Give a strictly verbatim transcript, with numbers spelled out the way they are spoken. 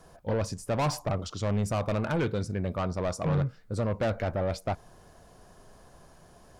olla sit sitä vastaan, koska se on niin saatanan älytön se niiden kansalaisaloite, mm. ja se on pelkkää tällaista